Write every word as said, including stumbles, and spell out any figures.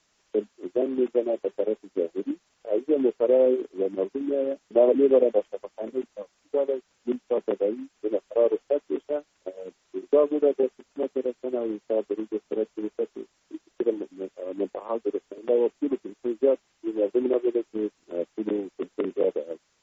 زن میزنه به طرف جاهلی ایه مفرای و مردم ما میبره به شفاخانه داره این تابعی به قرار رخصت بشه دا بوده به خدمت رسانه و تا برای دسترس رخصت که منتها رسانه و پول کنسول زیاد این مردم نبوده که پول کنسول زیاد